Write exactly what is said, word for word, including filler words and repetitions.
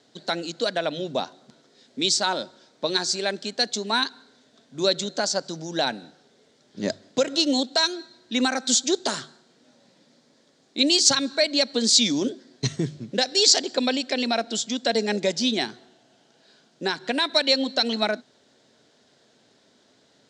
Utang itu adalah mubah. Misal penghasilan kita cuma dua juta satu bulan. Ya. Pergi ngutang lima ratus juta. Ini sampai dia pensiun, tidak bisa dikembalikan lima ratus juta dengan gajinya. Nah, kenapa dia ngutang lima ratus?